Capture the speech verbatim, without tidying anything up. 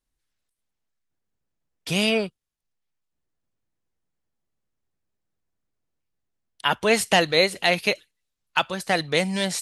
¿Qué? Ah, pues tal vez, ah, es que, ah, pues tal vez no es